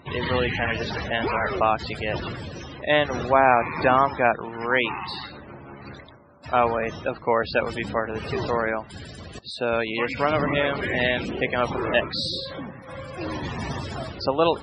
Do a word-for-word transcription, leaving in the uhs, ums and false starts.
It really kind of just depends on what box you get. And wow, Dom got raped. Oh wait, of course, that would be part of the tutorial. So you just run over him and pick him up with X. It's a little